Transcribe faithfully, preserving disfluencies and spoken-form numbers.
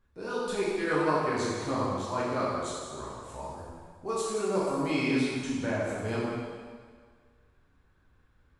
They'll take their luck as it comes, like others, grandfather. What's good enough for me isn't too bad for them.